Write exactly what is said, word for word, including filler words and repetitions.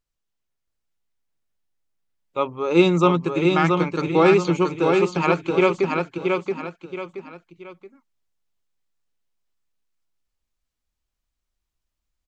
طب ايه نظام طب التدريب ايه معاك؟ نظام كان كان التدريب معاك كويس؟ كان كان وشفت كويس؟ شفت حالات وشفت كتيرة شفت وكده؟ حالات كتيرة وكده حالات كتيرة وكده حالات كتيرة وكده.